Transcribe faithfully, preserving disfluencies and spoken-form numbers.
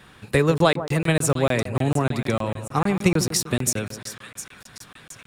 They lived like ten minutes away. No one wanted to go. I don't even think it was expensive.